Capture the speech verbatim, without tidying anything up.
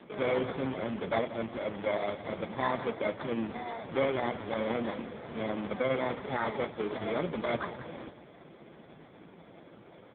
and, and development of the, of the process that can build out learning. And the build out process is one of the best